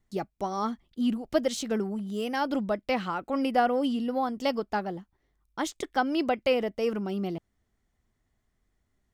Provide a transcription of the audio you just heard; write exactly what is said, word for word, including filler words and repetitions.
ಯಪ್ಪಾ ಈ ರೂಪದರ್ಶಿಗಳು ಏನಾದ್ರೂ ಬಟ್ಟೆ ಹಾಕೊಂಡಿದಾರೋ ಇಲ್ವೋ ಅಂತ್ಲೇ ಗೊತ್ತಾಗಲ್ಲ, ಅಷ್ಟ್ ಕಮ್ಮಿ ಬಟ್ಟೆ ಇರತ್ತೆ ಇವ್ರ್ ಮೈಮೇಲೆ.